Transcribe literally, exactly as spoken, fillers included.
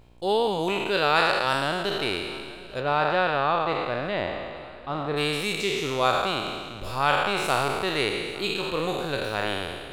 ओह् मुल्क राज आनंद ते राजा राव दे कन्नै अंग्रेज़ी च शुरुआती भारती साहित्य दे इक प्रमुख लखारी हे।